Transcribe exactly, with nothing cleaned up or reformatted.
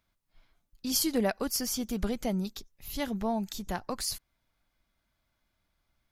Issu de la haute société britannique, Firbank quitta Oxford